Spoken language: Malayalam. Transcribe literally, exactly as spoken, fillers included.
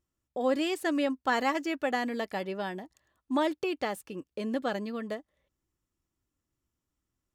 ഒരേസമയം പരാജയപ്പെടാനുള്ള കഴിവാണ് മൾട്ടി ടാസ്കിംഗ് എന്ന് പറഞ്ഞുകൊണ്ട്